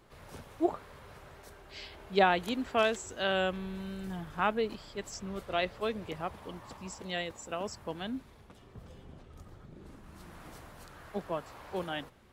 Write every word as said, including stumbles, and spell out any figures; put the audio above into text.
Huch. Ja, jedenfalls ähm, habe ich jetzt nur drei Folgen gehabt und die sind ja jetzt rauskommen. Oh Gott, oh nein.